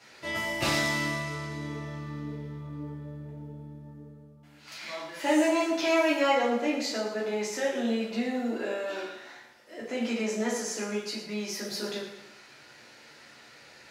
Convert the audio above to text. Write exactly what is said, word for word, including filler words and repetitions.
Feminine caring, I don't think so, but I certainly do uh, think it is necessary to be some sort of